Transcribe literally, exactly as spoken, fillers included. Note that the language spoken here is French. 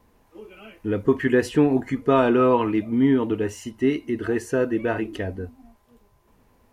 La population occupa alors les murs de la cité et dressa des barricades.